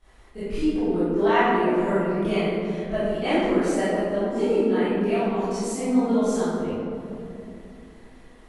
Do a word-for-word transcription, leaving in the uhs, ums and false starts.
The people would gladly have heard it again, but the emperor said that the living nightingale ought to sing a little something.